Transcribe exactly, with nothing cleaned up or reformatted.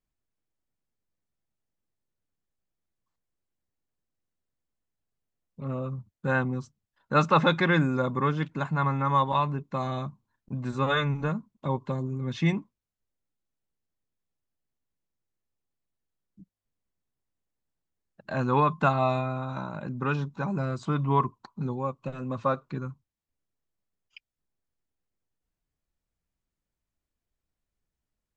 اه فاهم يا اسطى. يا اسطى فاكر البروجكت اللي احنا عملناه مع بعض بتاع الديزاين ده او بتاع الماشين؟ اللي هو بتاع البروجكت على سوليد وورك، اللي هو بتاع المفك كده.